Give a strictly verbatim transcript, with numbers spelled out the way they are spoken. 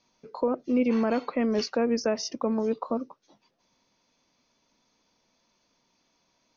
Itegeko nirimara kwemezwa bizashyirwa mu bikorwa.